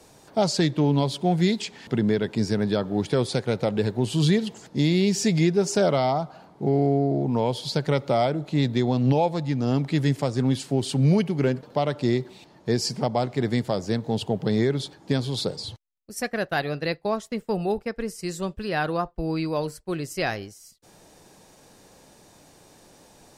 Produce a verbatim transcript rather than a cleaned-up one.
Aceitou o nosso convite. Primeira quinzena de agosto é o secretário de Recursos Hídricos e em seguida será o nosso secretário que deu uma nova dinâmica e vem fazendo um esforço muito grande para que esse trabalho que ele vem fazendo com os companheiros tenha sucesso. O secretário André Costa informou que é preciso ampliar o apoio aos policiais.